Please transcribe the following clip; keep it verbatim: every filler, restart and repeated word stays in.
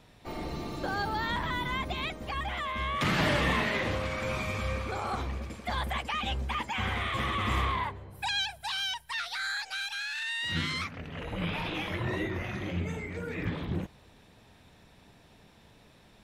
パワハラですから。もうどさかに来たぜ。先生さようなら。